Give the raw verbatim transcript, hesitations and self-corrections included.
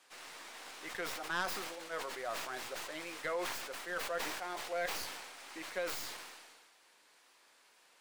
because the masses will never be our friends. The fainting ghosts, the fear frightened complex, because